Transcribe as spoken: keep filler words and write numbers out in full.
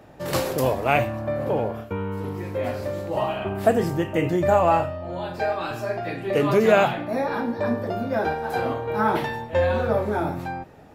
哦，来，哦。啊，就是个电推口啊。我这嘛使电推。电推啊。哎，按按电推啊。啊。啊。